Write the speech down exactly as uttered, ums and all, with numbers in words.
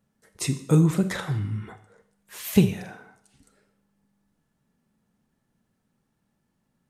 to overcome fear.